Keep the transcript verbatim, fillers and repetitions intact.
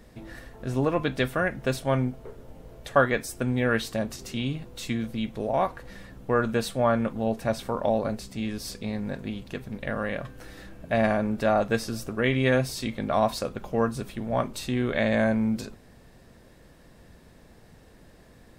is a little bit different. This one targets the nearest entity to the block, where this one will test for all entities in the given area. And uh, this is the radius. You can offset the chords if you want to, and